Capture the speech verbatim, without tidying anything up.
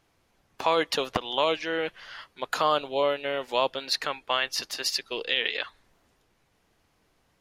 Part of the larger Macon-Warner-Robins Combined Statistical Area.